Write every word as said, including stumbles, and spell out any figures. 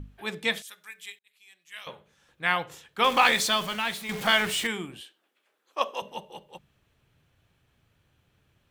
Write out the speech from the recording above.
with gifts for Bridget, Nikki, and Joe. Now, go and buy yourself a nice new pair of shoes.